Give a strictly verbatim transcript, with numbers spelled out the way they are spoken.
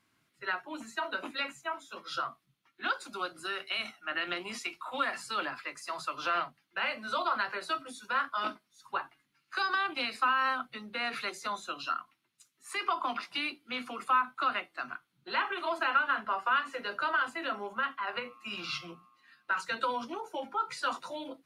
C'est la position de flexion sur jambe. Là, tu dois te dire, eh, hey, Madame Annie, c'est quoi ça, la flexion sur jambe? Ben, nous autres, on appelle ça plus souvent un squat. Comment bien faire une belle flexion sur jambe? C'est pas compliqué, mais il faut le faire correctement. La plus grosse erreur à ne pas faire, c'est de commencer le mouvement avec tes genoux. Parce que ton genou, il ne faut pas qu'il se retrouve